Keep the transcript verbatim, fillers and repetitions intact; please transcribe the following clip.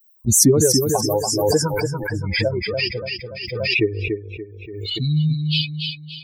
بسیاری از فلاسفه هم همیشه داشتن که هیچ